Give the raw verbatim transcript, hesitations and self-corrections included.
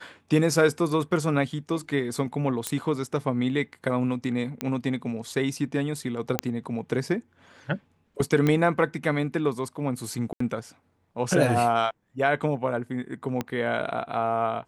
Tienes a estos dos personajitos que son como los hijos de esta familia, que cada uno tiene, uno tiene como seis siete años y la otra tiene como trece. Ajá. Pues terminan prácticamente los dos como en sus cincuentas. O Órale. sea, ya como para el fin, como que a, a- a-